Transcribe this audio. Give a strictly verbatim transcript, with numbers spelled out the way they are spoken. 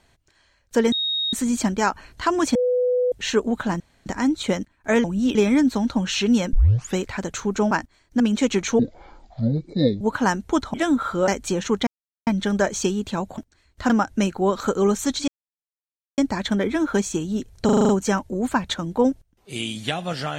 泽连斯基强调，他目前是乌克兰的安全，而同意连任总统十年非他的初衷。那明确指出，如果乌克兰不同任何在结束战争的协议条款，那么美国和俄罗斯之间达成的任何协议都将无法成功。